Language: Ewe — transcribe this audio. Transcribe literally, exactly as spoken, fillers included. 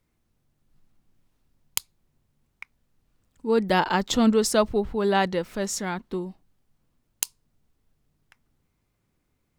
Woda atsyɔ̃ɖo seƒoƒo la ɖe fesrea to.